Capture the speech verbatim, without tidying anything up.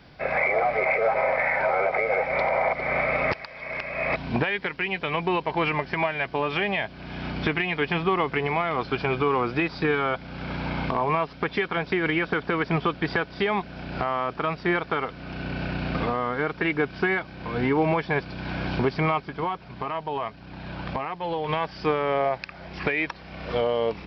Да, Виктор, принято, но было, похоже, максимальное положение. Все принято, очень здорово, принимаю вас, очень здорово. Здесь э, у нас ПЧ трансивер и эс эф тэ восемьсот пятьдесят семь, э, трансвертер э, эр три джи си, его мощность восемнадцать ватт, парабола. Парабола у нас э, стоит... Э,